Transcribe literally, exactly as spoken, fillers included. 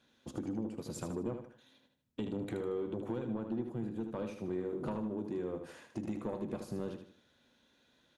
parce que du bon, tu vois, ça c'est un bonheur. Et donc, euh, donc ouais, moi dès les premiers épisodes, pareil, je suis tombé euh, grave amoureux des, euh, des décors, des personnages.